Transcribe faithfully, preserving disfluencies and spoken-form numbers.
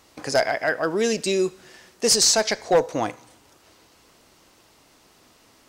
because I, I, I really do, this is such a core point.